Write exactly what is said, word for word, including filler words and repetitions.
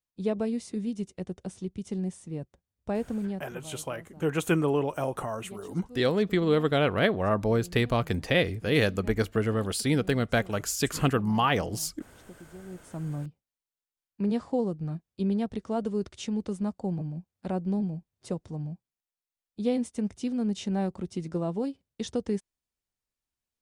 Я боюсь увидеть этот ослепительный свет, поэтому не открываю. And it's just like, they're just in the little Elcar's room. The only people who ever got it right were our boys Taypak and Tay. They had the biggest bridge I've ever seen. The thing went back like six hundred miles. Что-то делает со мной. Мне холодно, и меня прикладывают к чему-то знакомому, родному, теплому. Я инстинктивно начинаю крутить головой, и что-то из